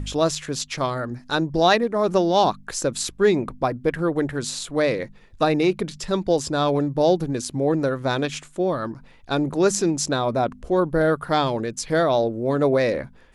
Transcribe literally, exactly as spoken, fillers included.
lustrous charm, and blinded are the locks of spring by bitter winter's sway. Thy naked temples now in baldness mourn their vanished form, and glistens now that poor bare crown, its hair all worn away.